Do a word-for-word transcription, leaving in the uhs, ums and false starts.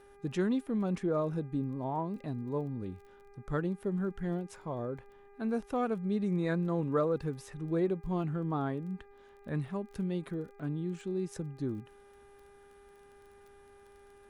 The journey from Montreal had been long and lonely, the parting from her parents hard, and the thought of meeting the unknown relatives had weighed upon her mind and helped to make her unusually subdued.